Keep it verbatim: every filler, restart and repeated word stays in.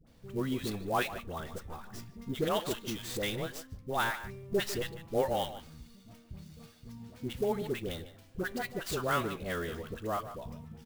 We're using white appliance epoxy. You can also choose stainless, black, Fixit, or almond. Before you begin, protect the surrounding area with the drop cloth.